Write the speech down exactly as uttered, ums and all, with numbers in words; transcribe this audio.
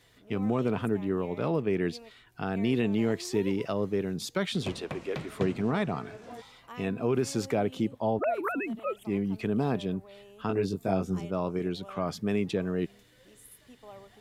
You know, more than one hundred-year-old elevators uh, need a New York City elevator inspection certificate before you can ride on it. And Otis has got to keep all, you know, you can imagine, hundreds of thousands of elevators across many generations.